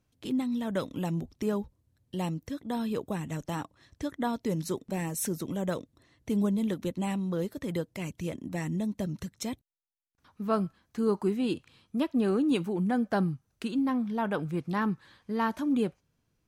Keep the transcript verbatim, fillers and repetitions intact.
Kỹ năng lao động làm mục tiêu, làm thước đo hiệu quả đào tạo, thước đo tuyển dụng và sử dụng lao động, thì nguồn nhân lực Việt Nam mới có thể được cải thiện và nâng tầm thực chất. Vâng, thưa quý vị, nhắc nhớ nhiệm vụ nâng tầm kỹ năng lao động Việt Nam là thông điệp